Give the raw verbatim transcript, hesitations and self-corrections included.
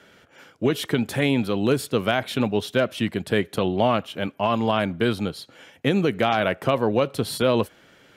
which contains a list of actionable steps you can take to launch an online business. In the guide, I cover what to sell